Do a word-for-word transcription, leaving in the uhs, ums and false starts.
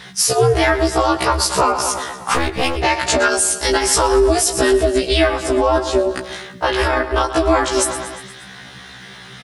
Soon there was all Cops Fox, creeping back to us, and I saw him whisper into the ear of the War Duke, but heard not the word he said.